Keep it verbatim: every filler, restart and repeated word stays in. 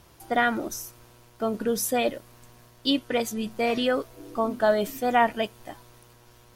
Tramos, con crucero y presbiterio con cabecera recta.